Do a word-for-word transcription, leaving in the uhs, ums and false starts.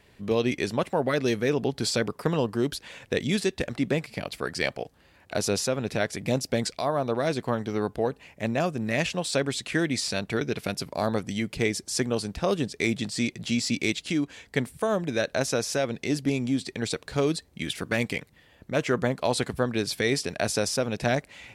The ability is much more widely available to cybercriminal groups that use it to empty bank accounts, for example. S S seven attacks against banks are on the rise, according to the report, and now the National Cybersecurity Center, the defensive arm of the U K's Signals Intelligence Agency, G C H Q, confirmed that S S seven is being used to intercept codes used for banking. Metro Bank also confirmed it has faced an S S seven attack